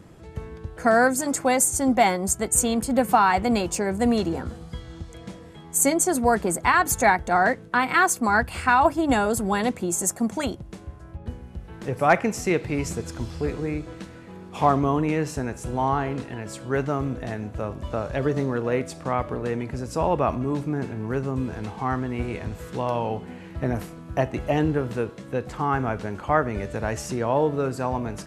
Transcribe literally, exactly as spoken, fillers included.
Curves and twists and bends that seem to defy the nature of the medium. Since his work is abstract art, I asked Mark how he knows when a piece is complete. If I can see a piece that's completely harmonious in its line and its rhythm and the, the, everything relates properly, I mean, because it's all about movement and rhythm and harmony and flow, and if at the end of the, the time I've been carving it that I see all of those elements